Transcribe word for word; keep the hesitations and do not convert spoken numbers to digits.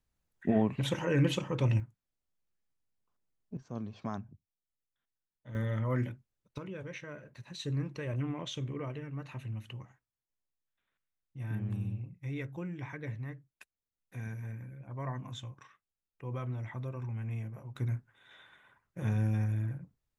قول. نفسي اروح نفسي اروح ايطاليا. ايطالي اشمعنى؟ أه هقول لك. ايطاليا يا باشا، انت تحس ان انت يعني هم اصلا بيقولوا عليها المتحف المفتوح. يعني مم. هي كل حاجه هناك أه عباره عن اثار، اللي هو بقى من الحضاره الرومانيه بقى وكده. أه